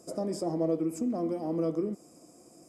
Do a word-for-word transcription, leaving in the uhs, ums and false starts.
Հայաստանի սահմանադրությունն ամրագրում